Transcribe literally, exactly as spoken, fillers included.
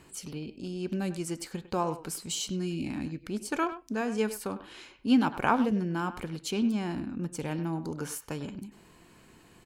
И многие из этих ритуалов посвящены Юпитеру, да, Зевсу, и направлены на привлечение материального благосостояния.